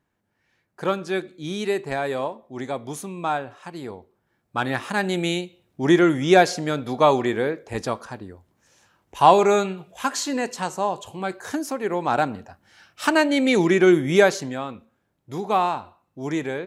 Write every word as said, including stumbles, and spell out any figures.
그런즉 이 일에 대하여 우리가 무슨 말 하리요? 만일 하나님이 우리를 위하시면 누가 우리를 대적하리요? 바울은 확신에 차서 정말 큰 소리로 말합니다. 하나님이 우리를 위하시면 누가 우리를